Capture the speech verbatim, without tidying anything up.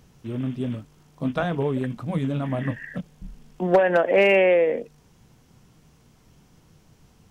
Yo no entiendo. Contame vos bien, ¿cómo viene la mano? Bueno, eh...